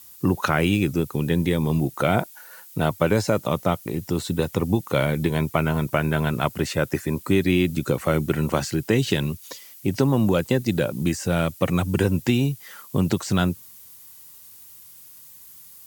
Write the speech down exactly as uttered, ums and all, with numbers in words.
lukai gitu, kemudian dia membuka. Nah, pada saat otak itu sudah terbuka dengan pandangan-pandangan appreciative inquiry, juga vibrant facilitation, itu membuatnya tidak bisa pernah berhenti untuk senantiasa